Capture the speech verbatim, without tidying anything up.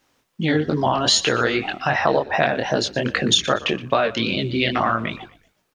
Near the monastery, a helipad has been constructed by the Indian Army.